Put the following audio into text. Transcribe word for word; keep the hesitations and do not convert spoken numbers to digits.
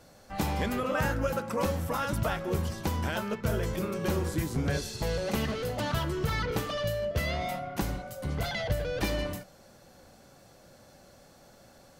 In the land where the crow flies backwards and the pelican builds his nest.